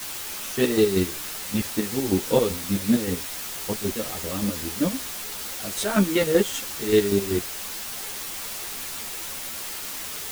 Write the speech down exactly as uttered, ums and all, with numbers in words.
שנכתבו עוד בימי עוד יותר אברהם אבינו, אז שם יש אה,